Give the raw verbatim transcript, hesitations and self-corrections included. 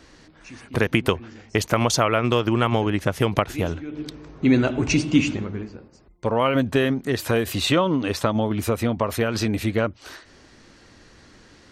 Repito, estamos hablando de una movilización parcial. Probablemente esta decisión, esta movilización parcial, significa